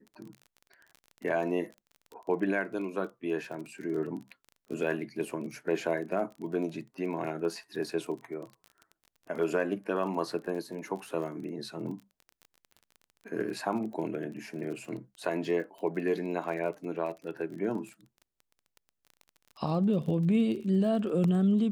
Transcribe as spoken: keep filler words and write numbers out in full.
Yani hobilerden uzak bir yaşam sürüyorum. Özellikle son üç beş ayda. Bu beni ciddi manada strese sokuyor. Ya özellikle ben masa tenisini çok seven bir insanım. Ee, sen bu konuda ne düşünüyorsun? Sence hobilerinle hayatını rahatlatabiliyor musun? Abi hobiler önemli